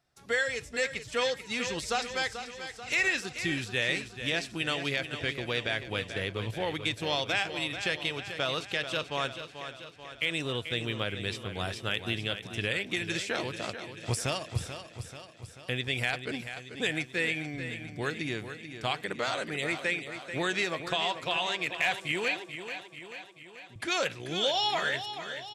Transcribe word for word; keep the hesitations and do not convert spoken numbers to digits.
Barry, it's Nick, it's Joel, it's the usual suspects. It is a Tuesday. Yes, we know we have to pick a way back Wednesday, but before we get to all that, we need to check in with the fellas, catch up on any little thing we might have missed from last night leading up to today, and get into the show. What's up? What's up? What's up? What's up? What's up? Anything happen? Anything worthy of talking about? I mean, anything worthy of a call, calling, and F-ing? Good Lord!